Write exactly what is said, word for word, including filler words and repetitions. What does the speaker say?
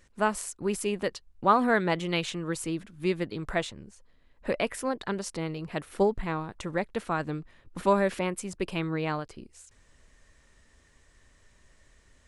Thus, we see that, while her imagination received vivid impressions, her excellent understanding had full power to rectify them before her fancies became realities.